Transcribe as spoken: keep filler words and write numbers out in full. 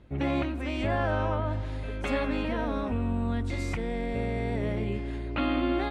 Big for you. Tell me oh, what you say.